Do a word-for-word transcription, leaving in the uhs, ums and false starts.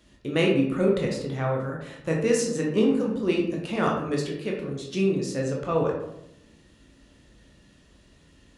It may be protested, however, that this is an incomplete account of Mister Kipling's genius as a poet.